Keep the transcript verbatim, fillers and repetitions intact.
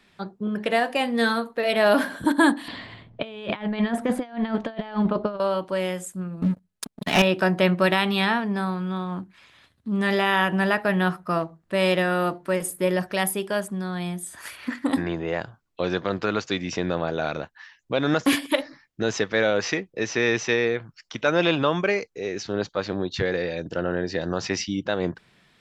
No, creo que no, pero eh, al menos que sea una autora un poco, pues, mm, eh, contemporánea, no, no, no la, no la conozco, pero pues de los clásicos no es. Ni idea. O de pronto lo estoy diciendo mal, la verdad. Bueno, no sé, no sé, pero sí, ese, ese, quitándole el nombre, es un espacio muy chévere dentro de la universidad. No sé si también